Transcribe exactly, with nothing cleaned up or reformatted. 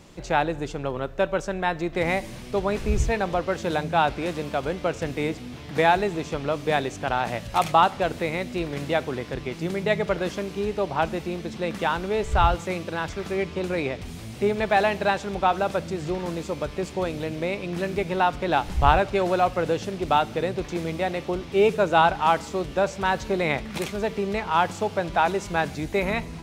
छियालीस दशमलव उनहत्तर परसेंट मैच जीते हैं, तो वहीं तीसरे नंबर पर श्रीलंका आती है जिनका विन परसेंटेज बयालीस दशमलव बयालीस का रहा है। अब बात करते हैं टीम इंडिया को लेकर के। टीम इंडिया के प्रदर्शन की तो भारतीय टीम पिछले इक्यानवे साल से इंटरनेशनल क्रिकेट खेल रही है। टीम ने पहला इंटरनेशनल मुकाबला पच्चीस जून उन्नीस सौ बत्तीस को इंग्लैंड में इंग्लैंड के खिलाफ खेला। भारत के ओवरऑल प्रदर्शन की बात करें तो टीम इंडिया ने कुल एक हजार आठ सौ दस मैच खेले हैं, जिसमें से टीम ने आठ सौ पैंतालीस मैच जीते हैं